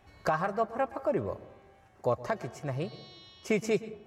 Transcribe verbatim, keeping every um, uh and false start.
କାହାର ଦଫରଫା କରିବ କଥା କିଛି ନାହିଁ। ଛି ଛି।